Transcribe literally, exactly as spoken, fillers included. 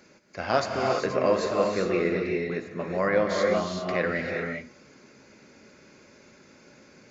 The hospital is also affiliated with Memorial Sloan Kettering.